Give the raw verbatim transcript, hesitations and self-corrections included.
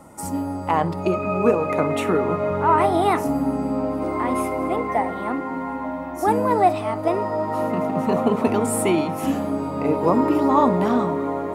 And it will come true. I am. I think I am. When will it happen? We'll see. It won't be long now.